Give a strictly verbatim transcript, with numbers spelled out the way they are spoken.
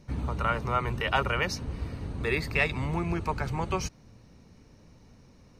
Otra vez nuevamente al revés. Veréis que hay muy muy pocas motos